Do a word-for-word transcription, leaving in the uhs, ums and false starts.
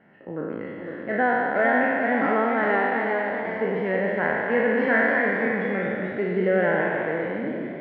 olabilir. Ya da öğrenmek istediğim alanla alakalı işte bir şeylere sahip. Ya da bir şarkı çok hoşuma gitmiştir, dili öğrenmek istemişim.